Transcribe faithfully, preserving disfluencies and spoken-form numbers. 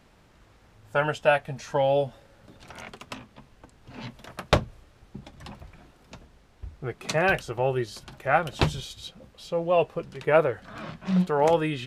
thermostat control, the mechanics of all these cabinets are just so well put together after all these